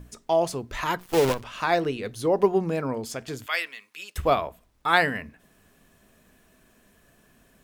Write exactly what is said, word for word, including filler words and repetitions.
It's also packed full of highly absorbable minerals such as vitamin B twelve, iron,